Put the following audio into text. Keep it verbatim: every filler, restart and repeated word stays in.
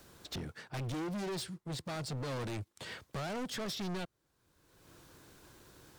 you. I gave you this responsibility, but I don't trust you enough